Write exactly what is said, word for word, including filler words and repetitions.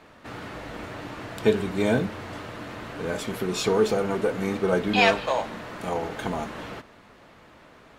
Hit it again. It asked me for the source. I don't know what that means, but I do know. Cancel. Oh, come on.